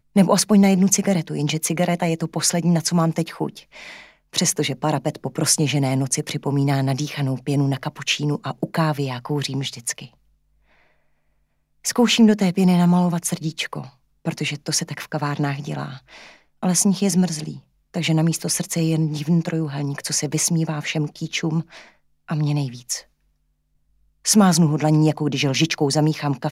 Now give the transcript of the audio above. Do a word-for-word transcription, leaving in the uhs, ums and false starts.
Nebo aspoň na jednu cigaretu, jenže cigareta je to poslední, na co mám teď chuť. Přestože parapet po prosněžené noci připomíná nadýchanou pěnu na kapučínu a u kávy já kouřím vždycky. Zkouším do té pěny namalovat srdíčko, protože to se tak v kavárnách dělá. Ale sníh je zmrzlý, takže na místo srdce je jen divný trojúhelník, co se vysmívá všem kýčům a mě nejvíc. Smáznu ho dlaní, jako když lžičkou zamíchám